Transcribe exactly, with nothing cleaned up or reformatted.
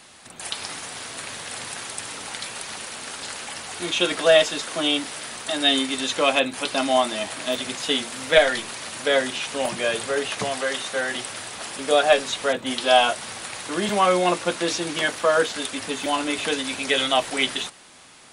Make sure the glass is clean, and then you can just go ahead and put them on there. As you can see, very, very strong, guys. Very strong, very sturdy. You go ahead and spread these out. The reason why we want to put this in here first is because you want to make sure that you can get enough weight to